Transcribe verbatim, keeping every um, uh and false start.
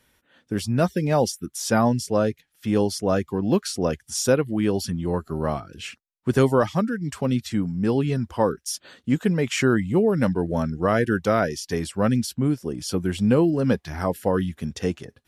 There's nothing else that sounds like, feels like, or looks like the set of wheels in your garage. With over one hundred twenty-two million parts, you can make sure your number one ride or die stays running smoothly, so there's no limit to how far you can take it.